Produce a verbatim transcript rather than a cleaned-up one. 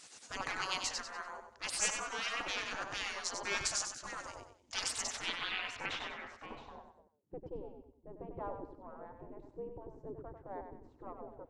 When going into the room, a simple hand appears as boxes of clothing, destined for fatigue that they doubtless were after their sleepless and protracted struggle for